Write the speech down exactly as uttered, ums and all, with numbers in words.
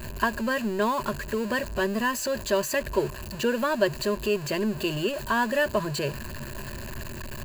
अकबर नौ अक्टूबर पंद्रह सौ चौसठ को जुड़वां बच्चों के जन्म के लिए आगरा पहुँचे।